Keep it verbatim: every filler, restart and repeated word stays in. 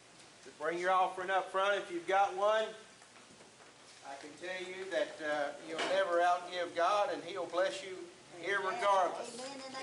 Just bring your offering up front if you've got one. I can tell you that uh, you'll never outgive God, and He'll bless you irregardless. Amen.